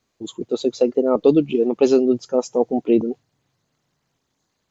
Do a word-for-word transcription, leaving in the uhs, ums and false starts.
músculo, então você consegue treinar todo dia, não precisa de um descanso tão comprido, né?